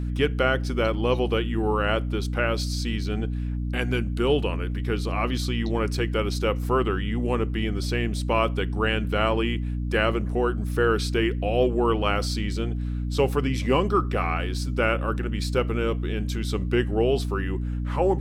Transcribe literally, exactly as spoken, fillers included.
get back to that level that you were at this past season and then build on it, because obviously you want to take that a step further. You want to be in the same spot that Grand Valley, Davenport, and Ferris State all were last season. So for these younger guys that are going to be stepping up into some big roles for you, how